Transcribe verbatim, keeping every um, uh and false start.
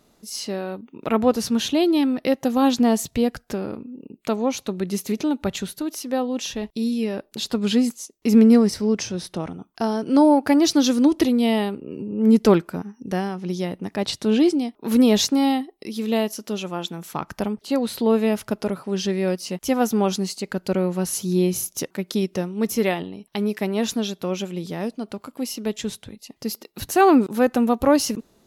Работа с мышлением — это важный аспект того, чтобы действительно почувствовать себя лучше и чтобы жизнь изменилась в лучшую сторону. Но, конечно же, внутреннее не только, да, влияет на качество жизни. Внешнее является тоже важным фактором. Те условия, в которых вы живете, те возможности, которые у вас есть, какие-то материальные, они, конечно же, тоже влияют на то, как вы себя чувствуете. То есть в целом в этом вопросе